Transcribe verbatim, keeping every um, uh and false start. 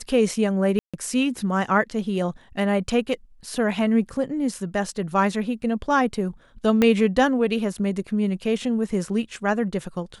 case, young lady, exceeds my art to heal, and I take it Sir Henry Clinton is the best adviser he can apply to, though Major Dunwoody has made the communication with his leech rather difficult.